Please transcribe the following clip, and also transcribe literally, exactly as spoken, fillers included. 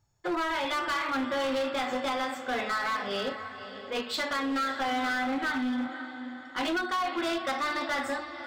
तुम्हाला याला काय म्हणतोय हे त्याचं त्यालाच कळणार आहे, प्रेक्षकांना कळणार नाही. आणि मग काय पुढे कथानकाचं